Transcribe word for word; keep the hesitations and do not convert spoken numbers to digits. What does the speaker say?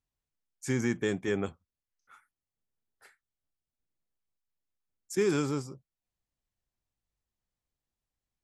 Sí, sí, te entiendo. Sí, eso es,